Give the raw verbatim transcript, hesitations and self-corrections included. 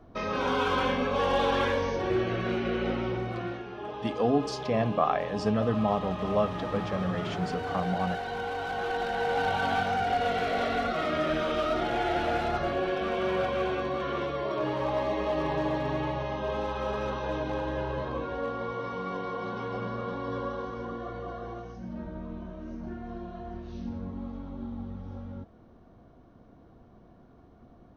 The old standby is another model beloved by generations of harmonic.